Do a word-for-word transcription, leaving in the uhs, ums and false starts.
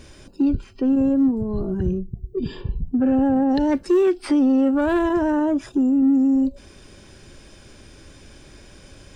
Братец ты мой, братец Ивасий.